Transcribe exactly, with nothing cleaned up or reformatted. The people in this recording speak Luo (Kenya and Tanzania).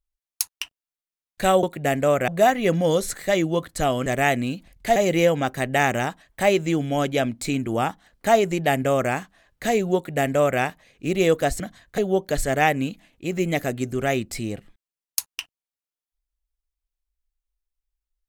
Kawuok Dandora, gari mos ka iwuok town Tarani, ka irieyo Makadara, ka idhi Umoja Mtindwa, ka idhi Dandora, ka iwuok Dandora, irieyo Kasarani, ka iwuok Kasarani, idhi nyaka Githurai Tir.